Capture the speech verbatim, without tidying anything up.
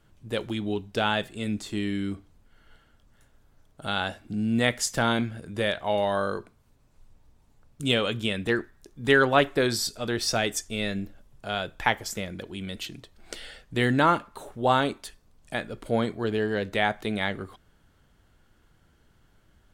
that we will dive into uh, next time that are, you know, again, they're they're like those other sites in uh, Pakistan that we mentioned. They're not quite at the point where they're adapting agriculture.